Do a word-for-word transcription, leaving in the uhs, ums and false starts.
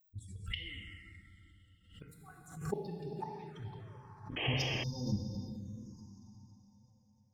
That's why it's important to pay attention.